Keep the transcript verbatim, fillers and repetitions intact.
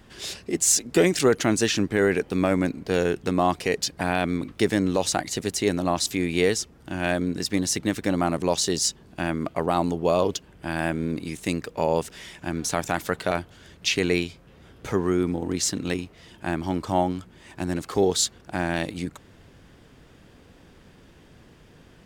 It's going through a transition period at the moment, the, the market, um, given loss activity in the last few years. Um, there's been a significant amount of losses um, around the world. Um, you think of um, South Africa, Chile, Peru more recently, um, Hong Kong, and then of course uh, Ukraine.